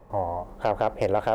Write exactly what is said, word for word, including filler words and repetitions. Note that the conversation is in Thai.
อ๋อครับครับเห็นแล้วครับ